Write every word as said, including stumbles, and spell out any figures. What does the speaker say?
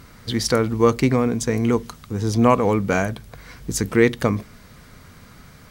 We started working on and saying, look, this is not all bad. It's a great company.